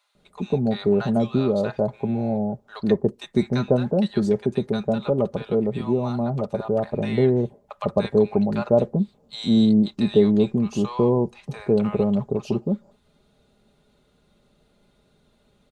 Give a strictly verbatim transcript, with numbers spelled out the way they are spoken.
y Sí, como como que que es una una ayuda, ayuda, o o sea, es sea, es como como lo que lo que a ti te sí te encanta, encanta, que yo que sé yo que sé te que te encanta la encanta, la parte de parte los de los idiomas, la idiomas, la parte de parte de aprender, aprender, la la parte de parte de comunicarte. comunicarte. Y, y Y, te y te digo que digo que incluso incluso este, este, dentro de dentro de nuestro nuestro curso, curso